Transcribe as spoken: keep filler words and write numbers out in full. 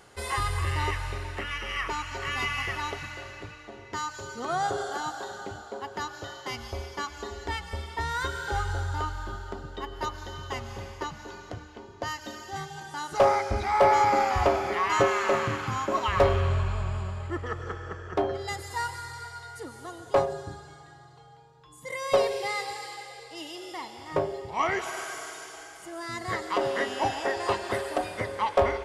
Suara